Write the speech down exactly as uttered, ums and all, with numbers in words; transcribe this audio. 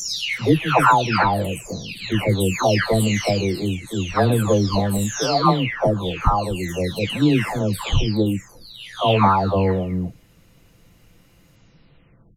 This is a highly violent thing, because it's like Brendan said, it is, is one of those moments, that I mean, struggle, probably, that, that really kind of creates El Mago and